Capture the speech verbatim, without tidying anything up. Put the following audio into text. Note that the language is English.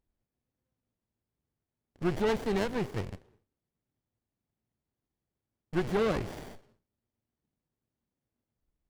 Rejoice in everything. Rejoice.